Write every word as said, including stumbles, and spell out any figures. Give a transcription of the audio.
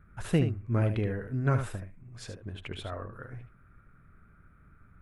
"A thing, my dear, nothing," said Mister Sowerberry.